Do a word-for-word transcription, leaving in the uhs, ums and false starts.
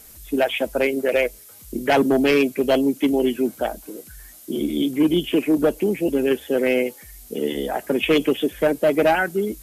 si lascia prendere dal momento, dall'ultimo risultato. Il, il giudizio sul Gattuso deve essere eh, a trecentosessanta gradi